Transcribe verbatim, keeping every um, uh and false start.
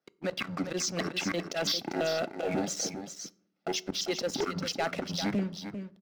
mit einem gewissen Ausweg, dass äh, es speziert ist und gar kein Sieben